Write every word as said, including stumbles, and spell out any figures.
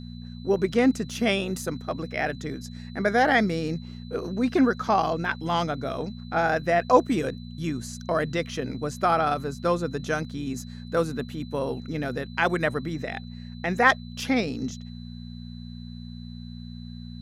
will begin to change some public attitudes. And by that I mean, we can recall not long ago uh, that opioid use or addiction was thought of as those are the junkies, those are the people, you know, that I would never be that. And that changed.